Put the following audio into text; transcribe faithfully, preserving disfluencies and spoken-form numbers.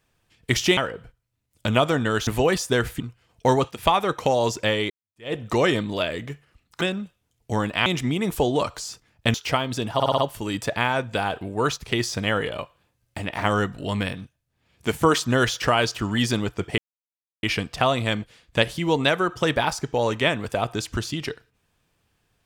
Exchange Arab. Another nurse voiced their fear, or what the father calls a dead goyim leg, or an exchange meaningful looks, and chimes in helpfully to add that worst case scenario, an Arab woman. The first nurse tries to reason with the patient, telling him that he will never play basketball again without this procedure.